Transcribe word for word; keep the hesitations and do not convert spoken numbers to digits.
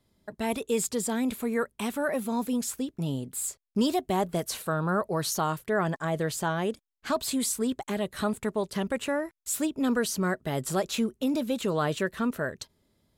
Our bed is designed for your ever-evolving sleep needs. Need a bed that's firmer or softer on either side? Helps you sleep at a comfortable temperature? Sleep Number Smart Beds let you individualize your comfort.